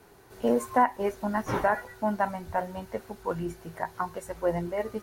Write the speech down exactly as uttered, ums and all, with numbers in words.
Esta es una ciudad fundamentalmente futbolística, aunque se pueden ver